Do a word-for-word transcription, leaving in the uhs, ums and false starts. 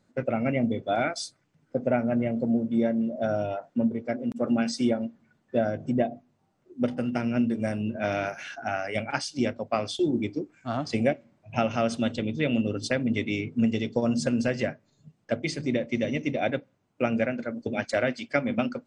keterangan yang bebas, keterangan yang kemudian uh, memberikan informasi yang uh, tidak bertentangan dengan uh, uh, yang asli atau palsu gitu, uh-huh. sehingga hal-hal semacam itu yang menurut saya menjadi menjadi concern saja. Tapi setidak-tidaknya tidak ada pelanggaran terhadap hukum acara jika memang ke,